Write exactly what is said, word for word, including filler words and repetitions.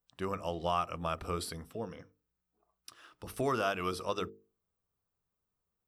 doing a lot of my posting for me. Before that, it was other